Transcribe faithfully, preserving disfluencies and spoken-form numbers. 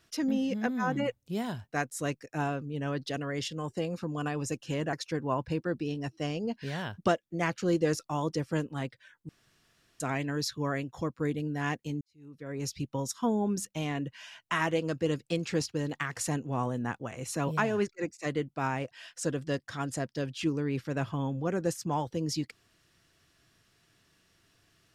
to me mm-hmm. about it. Yeah. That's like, um, you know, a generational thing from when I was a kid, textured wallpaper being a thing. Yeah. But naturally, there's all different like designers who are incorporating that into various people's homes and adding a bit of interest with an accent wall in that way. So yeah. I always get excited by sort of the concept of jewelry for the home. What are the small things you can